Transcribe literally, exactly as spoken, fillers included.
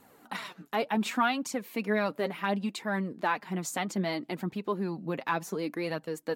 I, I'm trying to figure out then how do you turn that kind of sentiment, and from people who would absolutely agree that this, that